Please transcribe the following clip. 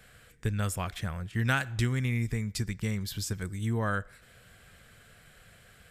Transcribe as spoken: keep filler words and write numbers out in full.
the Nuzlocke challenge. You're not doing anything to the game specifically. You are